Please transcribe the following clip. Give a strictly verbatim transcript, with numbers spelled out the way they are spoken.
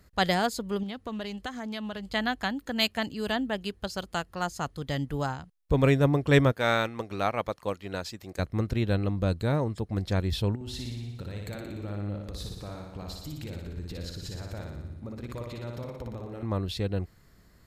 Padahal sebelumnya pemerintah hanya merencanakan kenaikan iuran bagi peserta kelas satu dan dua. Pemerintah mengklaim akan menggelar rapat koordinasi tingkat menteri dan lembaga untuk mencari solusi kenaikan iuran peserta kelas tiga B P J S Kesehatan. Menteri Koordinator Pembangunan Manusia dan